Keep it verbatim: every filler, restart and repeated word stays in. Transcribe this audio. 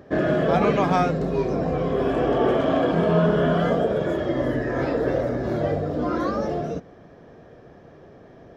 I don't know how.